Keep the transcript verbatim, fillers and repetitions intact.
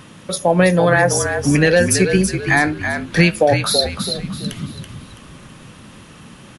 It was formerly known as Mineral City and Three Forks.